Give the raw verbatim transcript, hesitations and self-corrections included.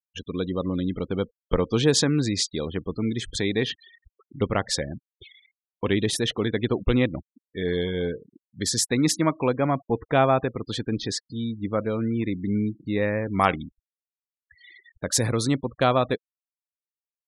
že tohle divadlo není pro tebe, protože jsem zjistil, že potom, když přejdeš do praxe, odejdeš z té školy, tak je to úplně jedno. Vy se stejně s těma kolegama potkáváte, protože ten český divadelní rybník je malý. Tak se hrozně potkáváte